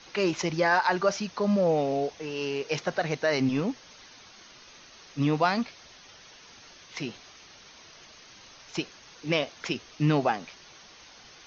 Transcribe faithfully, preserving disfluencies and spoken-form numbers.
Ok, sería algo así como eh, esta tarjeta de New, Nubank. Sí, sí, ne, sí, Nubank.